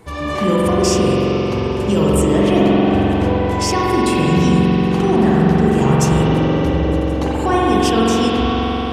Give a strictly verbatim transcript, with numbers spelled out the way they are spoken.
有风险，有责任，消费权益不能不了解。欢迎收听